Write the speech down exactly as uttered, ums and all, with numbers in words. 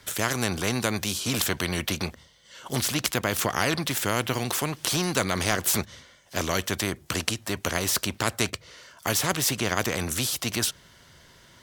fernen Ländern, die Hilfe benötigen. Uns liegt dabei vor allem die Förderung von Kindern am Herzen, erläuterte Brigitte Breisky-Patek, als habe sie gerade ein wichtiges